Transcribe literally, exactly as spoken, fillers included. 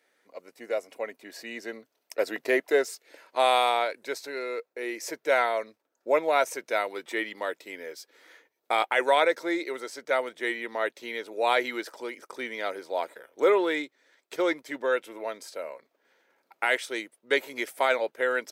of the two thousand twenty-two season as we tape this. Uh, just a, a sit-down, one last sit-down with J D Martinez. Uh, ironically, it was a sit-down with J D Martinez while he was cle- cleaning out his locker. Literally killing two birds with one stone. Actually making a final appearance